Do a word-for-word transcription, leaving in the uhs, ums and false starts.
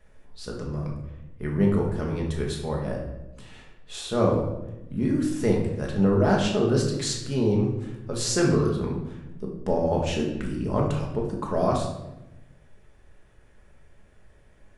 said the monk, a wrinkle coming into his forehead. So, you think that in a rationalistic scheme of symbolism, the ball should be on top of the cross?